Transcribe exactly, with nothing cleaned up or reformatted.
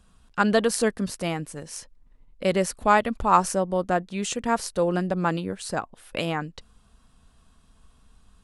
Under the circumstances, it is quite impossible that you should have stolen the money yourself, and